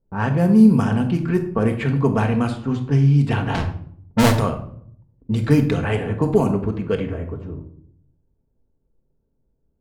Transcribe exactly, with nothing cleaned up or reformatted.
आगामी मानकीकृत परीक्षणको बारेमा सोच्दै जाँदा म त निकै डराइरहेको पो अनुभूति गरिरहेको छु।